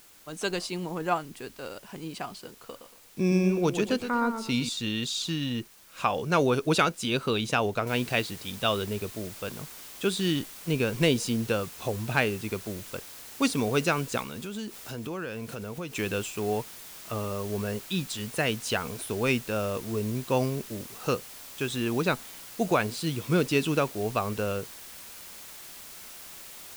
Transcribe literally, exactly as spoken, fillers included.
这个新闻会让你觉得很印象深刻？嗯，我觉得它其实是好。那我我想要结合一下我刚刚一开始提到的那个部分哦，就是那个内心的澎湃的这个部分。为什么我会这样讲呢？就是很多人可能会觉得说，呃，我们一直在讲所谓的文攻武吓，就是我想，不管是有没有接触到国防的